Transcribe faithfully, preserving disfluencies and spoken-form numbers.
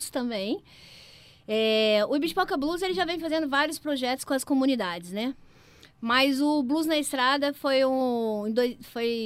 também. É, o Ibispipoca Blues ele já vem fazendo vários projetos com as comunidades, né? Mas o Blues na Estrada foi um... Foi